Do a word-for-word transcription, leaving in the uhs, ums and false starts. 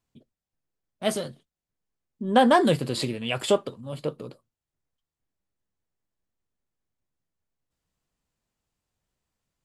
え、それ、な、何の人としてきてるの？役所ってことの人ってこと？